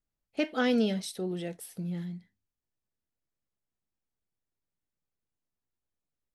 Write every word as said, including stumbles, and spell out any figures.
Hep aynı yaşta olacaksın yani.